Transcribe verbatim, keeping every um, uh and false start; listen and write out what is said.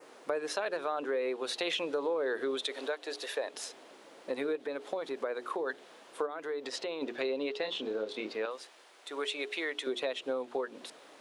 By the side of André was stationed the lawyer who was to conduct his defense, and who had been appointed by the court, for André disdained to pay any attention to those details, to which he appeared to attach no importance.